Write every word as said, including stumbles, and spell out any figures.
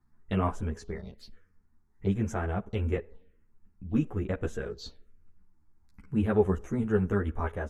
an awesome experience. And you can sign up and get weekly episodes. We have over three hundred thirty podcasts